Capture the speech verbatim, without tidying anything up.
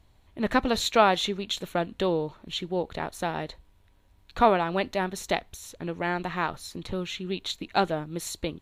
In a couple of strides she reached the front door, and she walked outside. Coraline went down the steps and around the house until she reached the other Miss Spink.